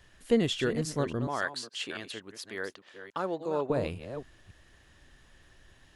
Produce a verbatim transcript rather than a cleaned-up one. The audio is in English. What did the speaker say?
Finished your insolent remarks, she answered with spirit. I will go away.